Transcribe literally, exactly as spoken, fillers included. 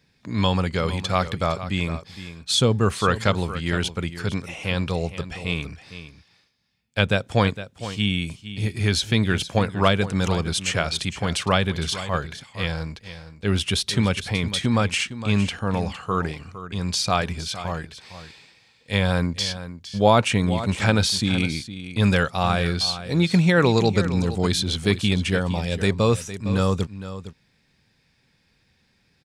moment ago, he talked about being sober for a couple of years, but he couldn't handle the pain. At that point, he his fingers point right at the middle of his chest. He points right at his heart, and there was just too much pain, too much internal hurting inside his heart. And watching, you can kind of see in their eyes, and you can hear it a little bit in their voices, Vicky and Jeremiah. They both know the